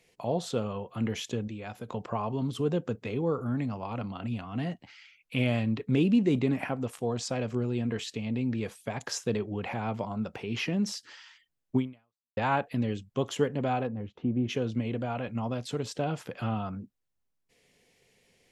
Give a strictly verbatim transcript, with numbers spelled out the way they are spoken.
also understood the ethical problems with it, but they were earning a lot of money on it. And maybe they didn't have the foresight of really understanding the effects that it would have on the patients. We know that, and there's books written about it, and there's T V shows made about it and all that sort of stuff. Um,